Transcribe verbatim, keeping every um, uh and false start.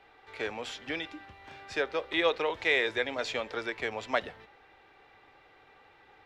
que vemos Unity, ¿cierto? Y otro que es de animación tres D que vemos Maya.